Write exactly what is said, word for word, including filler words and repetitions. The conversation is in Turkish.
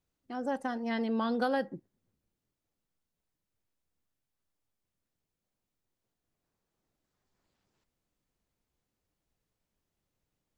Ya zaten yani mangala